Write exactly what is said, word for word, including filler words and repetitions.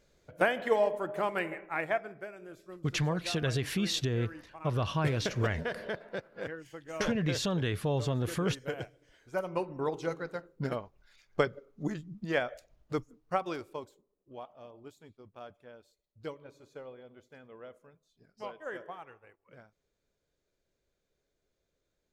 Thank you all for coming. I haven't been in this room, which marks it as a feast day of the highest rank. Trinity Sunday falls on the first. Is that a Milton Berle joke right there? No, but we, yeah, the probably the folks uh, listening to the podcast don't necessarily understand the reference. Yes. Well, but, Harry uh, Potter, they would. Yeah.